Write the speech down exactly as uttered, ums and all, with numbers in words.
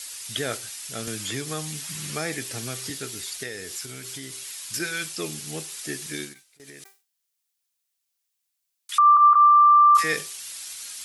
じゃあ、あの、じゅうまんマイル溜まっていたとして、そのうちずーっと持ってるけれど、で、